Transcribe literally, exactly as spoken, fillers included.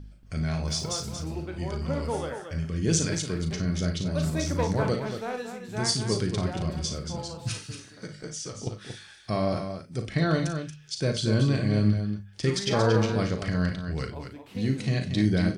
analysis. Well, it's a little bit more critical there. Anybody is an expert in transactional Let's analysis anymore, but exactly this is what they talked about in the seventies. So uh, the parent steps in and takes charge like a parent would. You can't do that